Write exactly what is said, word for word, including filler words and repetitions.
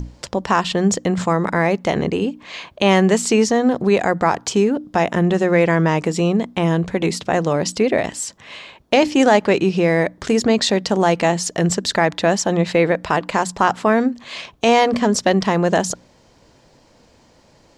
Multiple passions inform our identity. And this season, we are brought to you by Under the Radar magazine and produced by Laura Studeris. If you like what you hear, please make sure to like us and subscribe to us on your favorite podcast platform, and come spend time with us